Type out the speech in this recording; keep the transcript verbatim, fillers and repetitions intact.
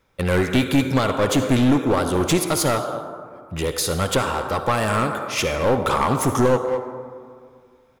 Penalty kick मारपाची पिल्लूक वाजोवचीच आसा. जॅक्सनाच्या हातापांयांक शेळो घाम फुटलो.